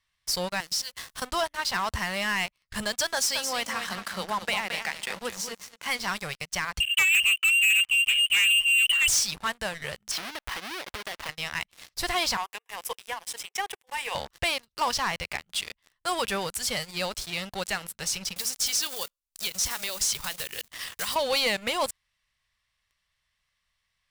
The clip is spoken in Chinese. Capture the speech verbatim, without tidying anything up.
所感是，很多人他想要谈恋爱，可能真的是因为他很渴望被爱的感觉，或者是他很想要有一个家庭，他喜欢的人、喜欢的朋友都在谈恋爱，所以他也想要跟朋友做一样的事情，这样就不会有被落下来的感觉。那我觉得我之前也有体验过这样子的心情，就是其实我眼下没有喜欢的人，然后我也没有